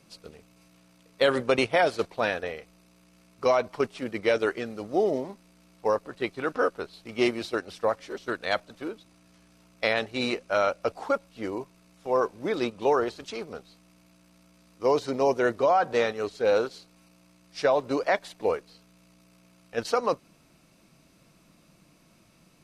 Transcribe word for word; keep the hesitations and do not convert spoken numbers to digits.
destiny. Everybody has a plan A. God put you together in the womb for a particular purpose. He gave you certain structure, certain aptitudes, and He uh, equipped you for really glorious achievements. Those who know their God, Daniel says, shall do exploits. And some of